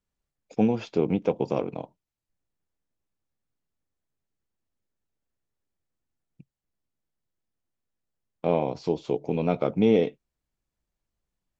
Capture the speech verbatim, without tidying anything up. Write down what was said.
この人見たことあるな。ああ、そうそう。このなんか目、